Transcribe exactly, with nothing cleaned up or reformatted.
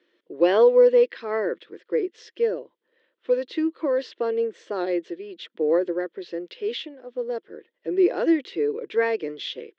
Well were they carved with great skill, for the two corresponding sides of each bore the representation of a leopard, and the other two a dragon's shape.